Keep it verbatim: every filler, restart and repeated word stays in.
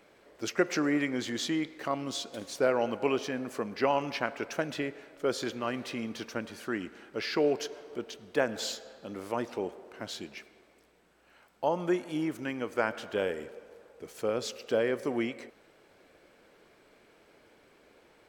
The scripture reading, as you see, comes, it's there on the bulletin, from John chapter twenty, verses nineteen to twenty-three, a short but dense and vital passage. On the evening of that day, the first day of the week,